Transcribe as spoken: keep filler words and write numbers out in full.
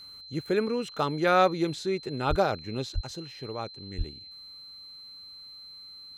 یہِ فِلم روٗز کامیاب، ییٚمہِ سۭتۍ ناگا ارجُنَس اصٕل شروعات میٛلیے۔